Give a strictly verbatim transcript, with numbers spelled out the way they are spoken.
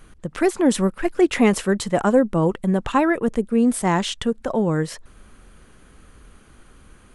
The prisoners were quickly transferred to the other boat, and the pirate with the green sash took the oars.